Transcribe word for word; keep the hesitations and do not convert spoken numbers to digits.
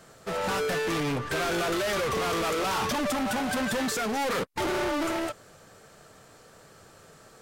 Kakaping, tralalero, tralala, chung chung chung chung chung sahur.